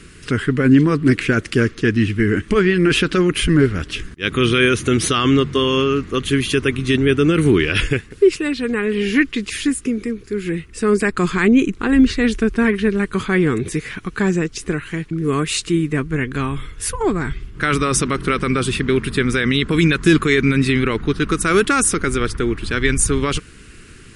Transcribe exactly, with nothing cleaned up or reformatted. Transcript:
To chyba nie modne kwiatki, jak kiedyś były. Powinno się to utrzymywać. Jako że jestem sam, no to oczywiście taki dzień mnie denerwuje. Myślę, że należy życzyć wszystkim tym, którzy są zakochani, ale myślę, że to także dla kochających. Okazać trochę miłości i dobrego słowa. Każda osoba, która tam darzy siebie uczuciem wzajemnie, nie powinna tylko jeden dzień w roku, tylko cały czas okazywać te uczucia, więc uważam,